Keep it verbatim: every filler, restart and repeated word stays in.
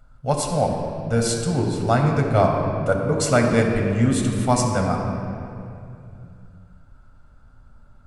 What's more, there's tools lying in the car that looks like they've been used to fasten them up.